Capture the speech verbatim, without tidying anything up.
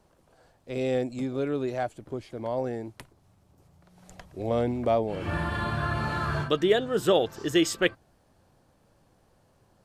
and you literally have to push them all in one by one. But the end result is a spectacular